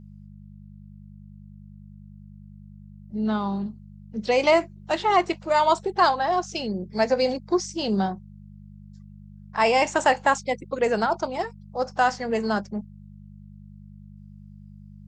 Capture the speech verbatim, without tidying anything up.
Não. O trailer já é tipo, é um hospital, né? Assim, mas eu vi muito por cima. Aí essa série que tá assistindo é tipo Grey's Anatomy, é? Ou tu tá assistindo Grey's Anatomy?